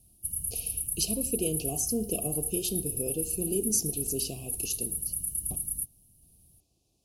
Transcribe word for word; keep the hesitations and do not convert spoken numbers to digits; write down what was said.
Ich habe für die Entlastung der Europäischen Behörde für Lebensmittelsicherheit gestimmt.